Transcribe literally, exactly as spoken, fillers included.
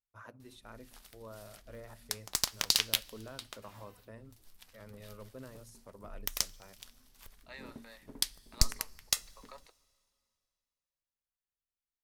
محدش عارف هو رايح فين لو كده، كلها اقتراحات فاهم. يعني ربنا ييسر بقى، لسه مش عارف. ايوه فاهم. انا اصلا كنت فكرت